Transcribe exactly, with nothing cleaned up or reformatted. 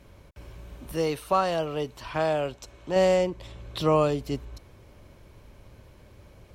The fiery-haired man tried it.